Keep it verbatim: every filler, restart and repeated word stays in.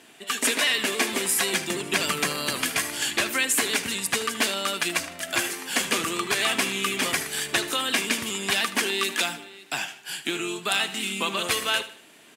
Say hello, we say do doro. Your friends say please don't love you. Yoruba mi mo, they calling me heartbreaker. Yoruba di, Baba to back.